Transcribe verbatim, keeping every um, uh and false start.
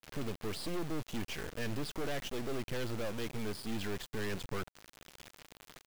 for the foreseeable future, and Discord actually really cares about making this user experience work